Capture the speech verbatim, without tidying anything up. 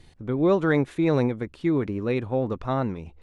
The bewildering feeling of vacuity laid hold upon me.